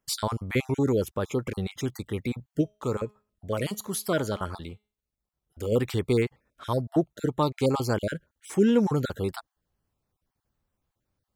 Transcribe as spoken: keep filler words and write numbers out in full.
सावन बेंगळूर वचपाच्यो ट्रेनीच्यो तिकेटी बूक करप बरेंच कुस्तार जालां हालीं. दर खेपे हांव बूक करपाक गेलों जाल्यार फुल्ल म्हूण दाखयता.